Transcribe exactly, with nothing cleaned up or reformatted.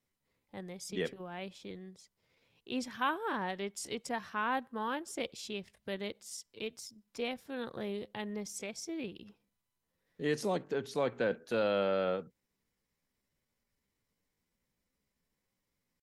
and their situations yep. is hard. It's it's a hard mindset shift, but it's it's definitely a necessity. It's like it's like that. Uh...